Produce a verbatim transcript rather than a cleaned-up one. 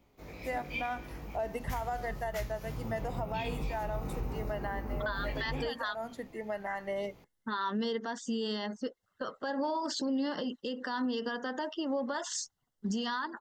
से अपना दिखावा करता रहता था कि मैं तो हवाई जा रहा हूँ छुट्टी मनाने, हाँ मैं तो मैं तो यहाँ जा यहाँ रहा हूँ छुट्टी मनाने। हाँ मेरे पास ये है फिर, तो- पर वो सुनियो ए- एक काम ये करता था कि वो बस जियान